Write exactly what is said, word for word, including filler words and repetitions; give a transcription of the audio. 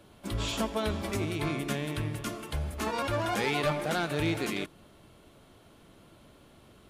Shopandine, Eiram Tanadri.